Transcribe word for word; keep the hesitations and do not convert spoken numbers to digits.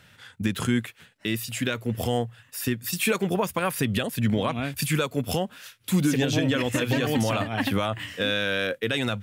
des trucs, et si tu la comprends, si tu la comprends pas, c'est pas grave, c'est bien, c'est du bon rap. Ouais. Si tu la comprends, tout devient bon génial bon. dans ta vie à ce moment-là, ouais. tu vois. Euh, et là, il y en a